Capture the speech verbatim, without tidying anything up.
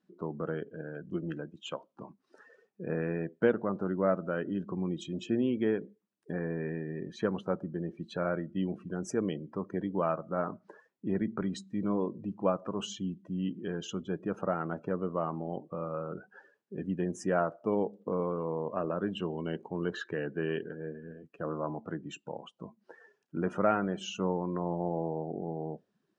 ottobre eh, duemiladiciotto. Eh, per quanto riguarda il Comune di Cincenighe, eh, siamo stati beneficiari di un finanziamento che riguarda il ripristino di quattro siti eh, soggetti a frana che avevamo eh, evidenziato eh, alla Regione con le schede eh, che avevamo predisposto. Le frane sono